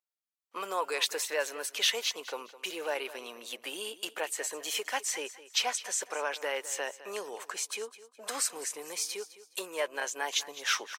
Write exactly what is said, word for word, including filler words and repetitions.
Многое, что связано с кишечником, перевариванием еды и процессом дефекации, часто сопровождается неловкостью, двусмысленностью и неоднозначными шутками.